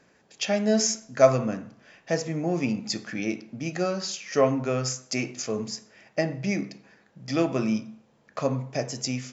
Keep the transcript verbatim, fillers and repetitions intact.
China's government has been moving to create bigger, stronger state firms and build globally competitive